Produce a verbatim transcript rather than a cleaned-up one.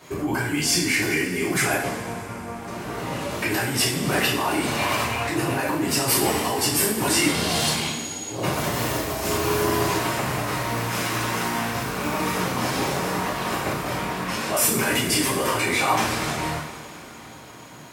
不敢与现实的人扭转。给他一千一百匹马力，这趟百公里加速跑进三秒级。把四台电击放到他身上。